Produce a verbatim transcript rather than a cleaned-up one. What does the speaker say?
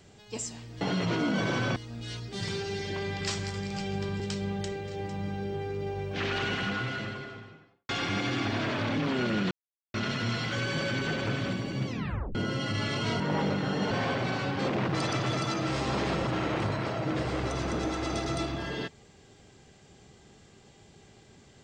Yes, sir.